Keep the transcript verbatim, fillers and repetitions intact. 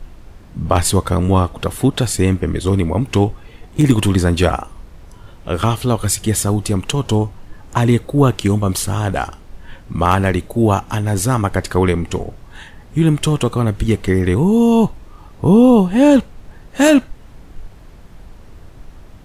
Basi wakaamua kutafuta sehemu pembezoni mwa mto ili kutuliza njaa. Ghafla wakasikia sauti ya mtoto aliyekuwa akiomba msaada, maana alikuwa anazama katika ule mto. Yule mtoto akawa anapiga kelele, "Oh! Oh, help! Help!"